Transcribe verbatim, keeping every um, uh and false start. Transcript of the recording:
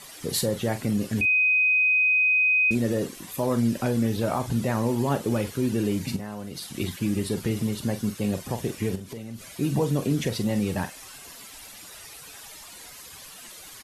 that Sir Jack and, and you know, the foreign owners are up and down all right the way through the leagues now, and it's, it's viewed as a business-making thing, a profit-driven thing, and he was not interested in any of that.